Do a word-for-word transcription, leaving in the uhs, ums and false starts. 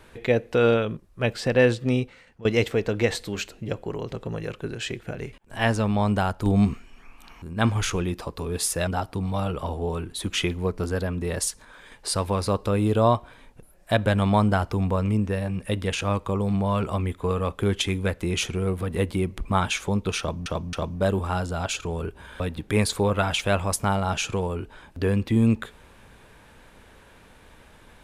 megszerezni, vagy egyfajta gesztust gyakoroltak a magyar közösség felé? Ez a mandátum nem hasonlítható össze mandátummal, ahol szükség volt az er em dé es szavazataira. Ebben a mandátumban minden egyes alkalommal, amikor a költségvetésről, vagy egyéb más fontosabb beruházásról, vagy pénzforrás felhasználásról döntünk,